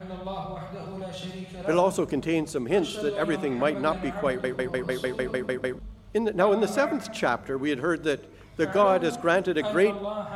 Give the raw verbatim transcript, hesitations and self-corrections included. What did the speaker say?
It also contains some hints that everything might not be quite right. right, right, right, right, right, right, right. In the, now, in the seventh chapter, we had heard that, that God has granted a great